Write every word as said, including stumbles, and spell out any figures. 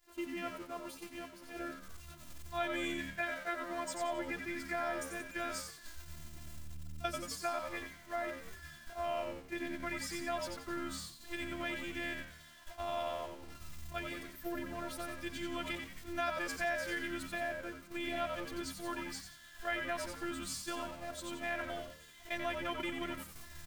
keeping up with numbers, keeping up with Twitter. I mean, every once in a while we get these guys that just doesn't stop hitting right. Um, did anybody see Nelson Cruz hitting the way he did? Um, like he hit like forty-one or something. Did you look at, not this past year, he was bad, but leading up into his forties, right? Nelson Cruz was still an absolute animal, and like nobody would have